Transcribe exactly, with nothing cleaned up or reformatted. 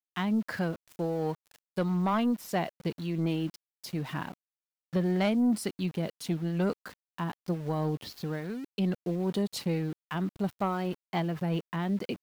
anchor for the mindset that you need to have, the lens that you get to look at the world through in order to amplify, elevate, and